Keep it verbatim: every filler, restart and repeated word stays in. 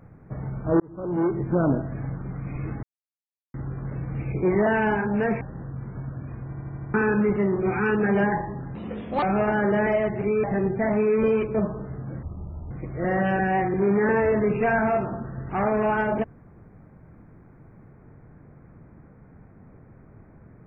أو يصلي إسلاما. إذا مس مثل المعاملة وهو لا يدري تنتهي نهاية لشهر أو